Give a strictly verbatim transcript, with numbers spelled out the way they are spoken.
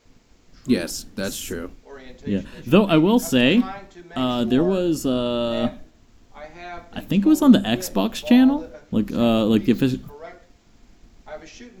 Yes, that's true. Yeah. Though I will say, uh, there was, uh, I think it was on the Xbox channel. Like, uh, like if it's